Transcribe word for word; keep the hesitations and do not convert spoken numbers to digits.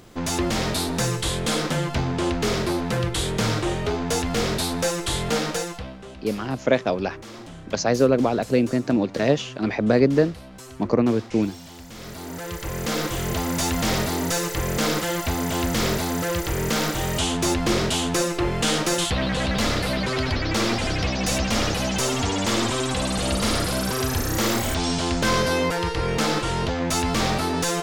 يا معاها فراخ او لحم. بس عايز اقول لك بقى على الاكله يمكن انت ما قلتهاش، انا بحبها جدا، مكرونه بالتونه.